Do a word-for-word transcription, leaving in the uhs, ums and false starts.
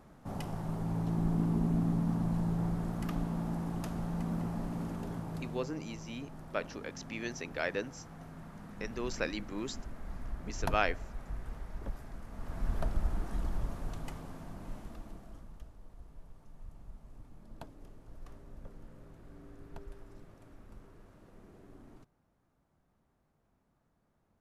It wasn't easy, but through experience and guidance, and though slightly bruised, we survived.